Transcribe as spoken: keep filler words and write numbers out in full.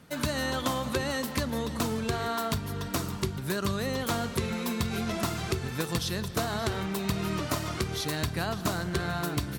ועובד כמו כולם ורואה עתיד וחושב תמיד שהכוונה